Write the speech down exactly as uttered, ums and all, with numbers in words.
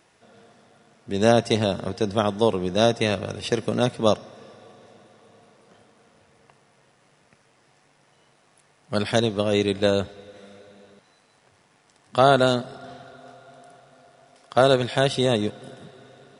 بذاتها أو تدفع الضر بذاتها فهذا شرك أكبر. والحلف بغير الله. قال قال في الحاشية